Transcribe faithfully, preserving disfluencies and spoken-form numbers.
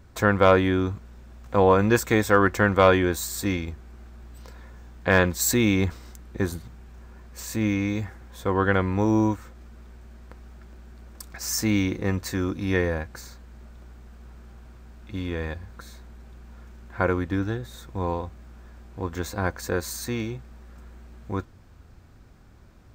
return value, well, in this case our return value is C, and C is C, so we're gonna move C into E A X. E A X. How do we do this? Well, we'll just access C with